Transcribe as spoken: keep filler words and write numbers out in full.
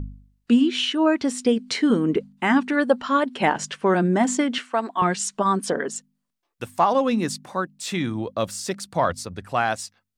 Be sure to stay tuned after the podcast for a message from our sponsors. The following is part two of six parts of the class,